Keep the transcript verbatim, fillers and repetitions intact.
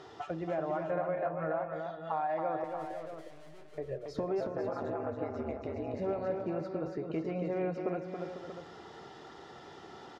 সঞ্জীবী আর one terabyte আপনারা এগারো হয়ে যাবে। ছবি কেচিং হিসেবে আমরা কি ইউজ করেছি, কেচিং হিসেবে ইউজ করেছি